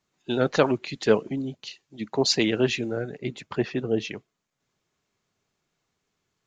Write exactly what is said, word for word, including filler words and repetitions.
L'interlocuteur unique du conseil régional est du préfet de région.